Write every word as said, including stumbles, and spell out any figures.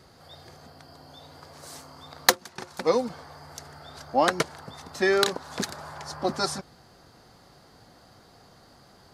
Boom. One, two, split this in